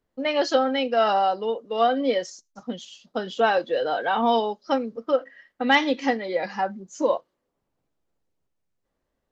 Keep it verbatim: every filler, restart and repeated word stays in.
那个时候那个罗罗恩也是很很帅，我觉得，然后赫赫赫曼尼看着也还不错。